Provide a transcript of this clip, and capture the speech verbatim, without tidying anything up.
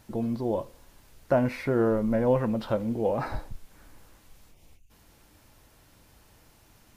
工作，但是没有什么成果。